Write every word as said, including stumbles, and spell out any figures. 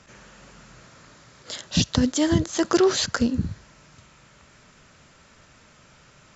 что делать с загрузкой